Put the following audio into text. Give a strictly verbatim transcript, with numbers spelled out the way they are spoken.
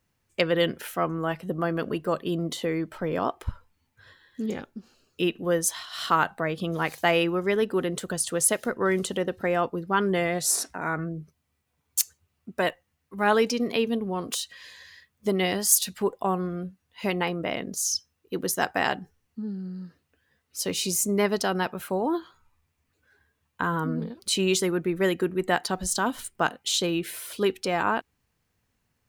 evident from like the moment we got into pre-op. Yeah. It was heartbreaking. Like they were really good and took us to a separate room to do the pre-op with one nurse. Um, but Riley didn't even want the nurse to put on her name bands. It was that bad. Mm. So she's never done that before. Um, yeah. She usually would be really good with that type of stuff, but she flipped out.